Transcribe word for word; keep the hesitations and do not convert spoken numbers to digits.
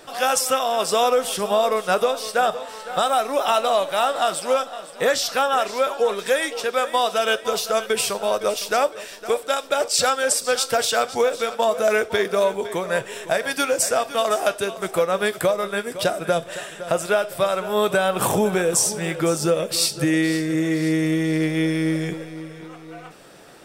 قصد آزار شما رو نداشتم، من از رو علاقم، از رو عشقم، از رو علقه‌ای که به مادرت داشتم به شما داشتم، گفتم بچم اسمش تشبه به مادر پیدا بکنه. ای میدونستم ناراحتت میکنم این کارو نمی کردم. حضرت فرمودن خوب اسمی گذاشتی.